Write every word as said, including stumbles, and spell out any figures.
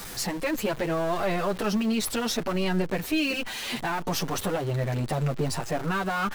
sentencia, pero eh, otros ministros se ponían de perfil. Ah, por supuesto, la Generalitat no piensa hacer nada.